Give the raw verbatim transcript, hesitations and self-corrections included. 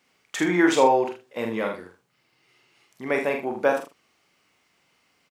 two years old and younger. You may think, well, Beth,